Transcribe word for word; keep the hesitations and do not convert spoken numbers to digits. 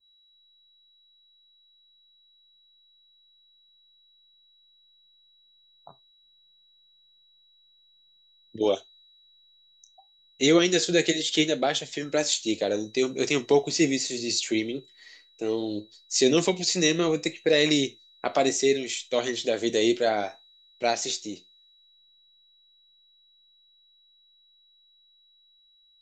Boa. Eu ainda sou daqueles que ainda baixa filme pra assistir, cara. Eu tenho, eu tenho poucos serviços de streaming. Então, se eu não for pro cinema, eu vou ter que esperar ele aparecer nos torrents da vida aí pra, pra assistir.